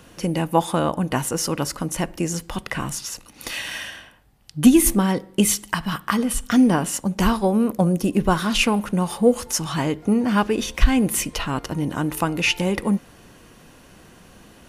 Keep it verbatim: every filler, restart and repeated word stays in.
in der Woche und das ist so das Konzept dieses Podcasts. Diesmal ist aber alles anders und darum, um die Überraschung noch hochzuhalten, habe ich kein Zitat an den Anfang gestellt und